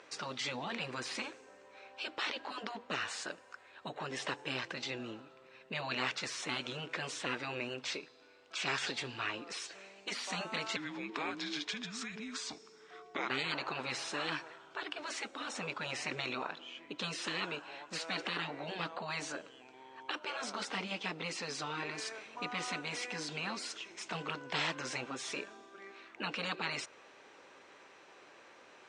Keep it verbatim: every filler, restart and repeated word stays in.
Estou de olho em você. Repare quando passa ou quando está perto de mim. Meu olhar te segue incansavelmente. Te acho demais e sempre tive vontade de te dizer isso. Parar e conversar para que você possa me conhecer melhor e, quem sabe, despertar alguma coisa. Apenas gostaria que abrisse os olhos e percebesse que os meus estão grudados em você. Não queria parecer